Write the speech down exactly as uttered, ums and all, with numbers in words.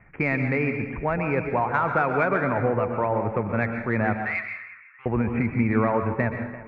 Can May the twentieth. Well, how's that weather going to hold up for all of us over the next three and a half? Over the Chief Meteorologist, Anthony.